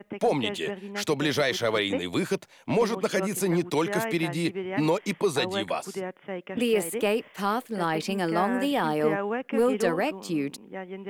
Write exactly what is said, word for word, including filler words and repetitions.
Помните, что ближайший аварийный выход может находиться не только впереди, но и позади вас. The escape path lighting along the aisle will direct you